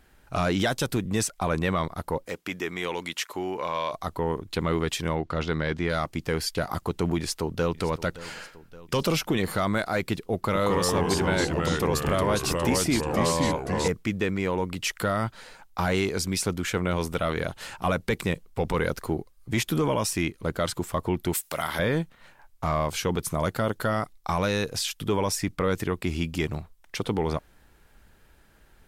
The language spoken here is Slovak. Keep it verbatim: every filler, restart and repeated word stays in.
Ja ťa tu dnes ale nemám ako epidemiologičku, ako ťa majú väčšinou každé médiá a pýtajú sa ťa, ako to bude s tou deltou a tak. To trošku necháme, aj keď okrajovo sa budeme o tomto rozprávať. Ty si, ty si epidemiologička aj v zmysle duševného zdravia. Ale pekne po poriadku. Vyštudovala si lekárskú fakultu v Prahe, a všeobecná lekárka, ale študovala si prvé tri roky hygienu. Čo to bolo za...